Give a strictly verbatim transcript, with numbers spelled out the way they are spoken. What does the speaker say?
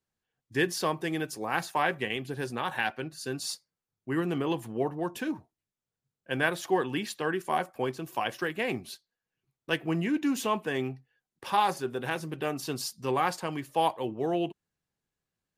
did something in its last five games that has not happened since we were in the middle of World War Two. And that is score at least thirty-five points in five straight games. Like when you do something positive that hasn't been done since the last time we fought a world